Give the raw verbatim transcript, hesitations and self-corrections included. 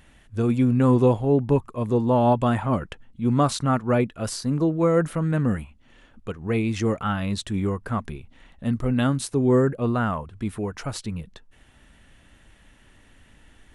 Though you know the whole book of the law by heart, you must not write a single word from memory, but raise your eyes to your copy and pronounce the word aloud before trusting it.